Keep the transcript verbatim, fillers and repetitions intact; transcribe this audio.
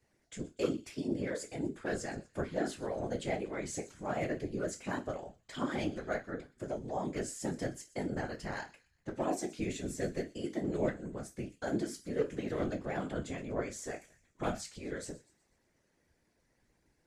to eighteen years in prison for his role in the January sixth riot at the U S Capitol, tying the record for the longest sentence in that attack. The prosecution said that Ethan Norton was the undisputed leader on the ground on January sixth. Prosecutors have